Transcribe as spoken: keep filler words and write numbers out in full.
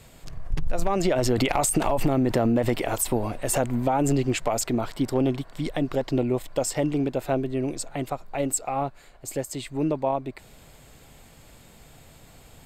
Das waren sie also, die ersten Aufnahmen mit der Mavic R zwei. Es hat wahnsinnigen Spaß gemacht. Die Drohne liegt wie ein Brett in der Luft. Das Handling mit der Fernbedienung ist einfach eins A. Es lässt sich wunderbar bequem